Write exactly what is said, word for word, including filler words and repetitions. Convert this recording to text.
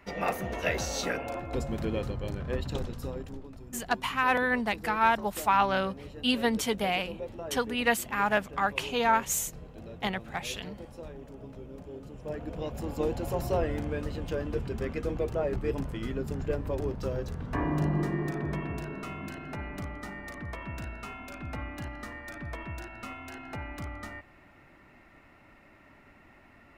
It's a pattern that God will follow even today to lead us out of our chaos and oppression. So sollte es auch sein, wenn ich entscheiden dürfte, wer geht und wer bleibt, wären viele zum Sterben verurteilt.